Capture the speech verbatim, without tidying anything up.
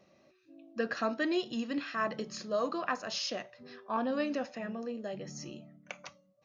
The company even had its logo as a ship, honoring their family legacy.